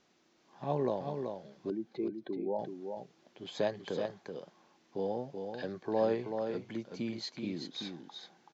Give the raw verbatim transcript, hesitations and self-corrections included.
how long how long will it take to walk to Centre for Employability Skills?